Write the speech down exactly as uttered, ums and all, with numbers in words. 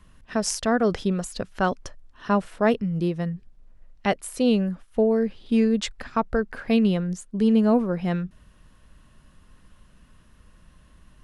How startled he must have felt, how frightened even, at seeing four huge copper craniums leaning over him.